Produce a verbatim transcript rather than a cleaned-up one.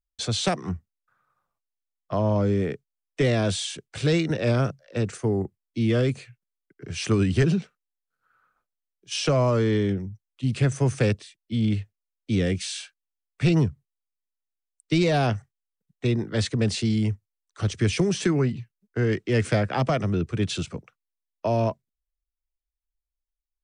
sig sammen. Og øh, deres plan er at få Erik øh, slået ihjel, så øh, de kan få fat i Eriks penge. Det er den, hvad skal man sige, konspirationsteori, øh, Erik Færk arbejder med på det tidspunkt. Og